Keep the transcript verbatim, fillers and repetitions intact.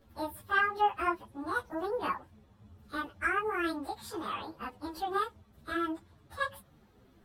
is founder of NetLingo, an online dictionary of internet and